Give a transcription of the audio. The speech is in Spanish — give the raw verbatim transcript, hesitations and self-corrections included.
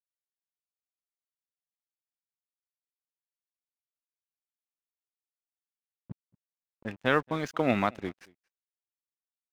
El Cyberpunk es como Matrix.